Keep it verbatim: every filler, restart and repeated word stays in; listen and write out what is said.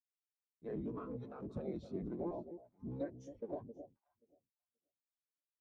예, 유망주 남창희 씨 그리고 국내 최고